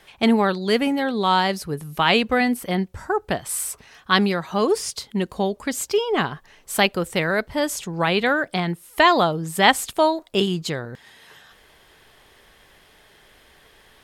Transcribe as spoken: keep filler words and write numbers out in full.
and who are living their lives with vibrance and purpose. I'm your host, Nicole Christina, psychotherapist, writer, and fellow Zestful Ager.